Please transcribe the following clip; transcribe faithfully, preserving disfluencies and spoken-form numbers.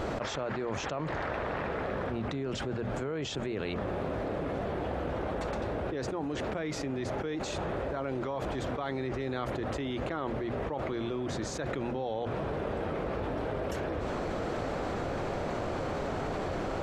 outside the off stump. He deals with it very severely. Yeah, it's not much pace in this pitch. Darren Gough just banging it in after tee. He can't be properly loose. His second ball.